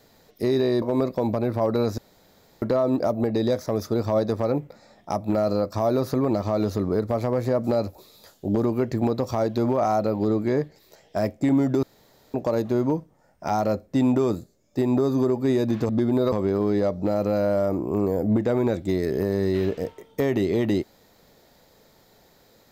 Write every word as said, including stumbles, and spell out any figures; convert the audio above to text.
এই রকমের কোম্পানির পাউডার আছে, ওটা আপনি ডেলি এক চামচ করে খাওয়াইতে পারেন। আপনার খাওয়াইলেও চলবে, না খাওয়াইলেও চলবে। এর পাশাপাশি আপনার গরুকে ঠিকমতো খাওয়াইতে হইব, আর গরুকে কিমি ডোজ করাইতে হইব, আর তিন ডোজ তিন ডোজ গরুকে ইয়ে দিতে হবে, বিভিন্ন রকম হবে ওই আপনার ভিটামিন আর কি, এডি এডি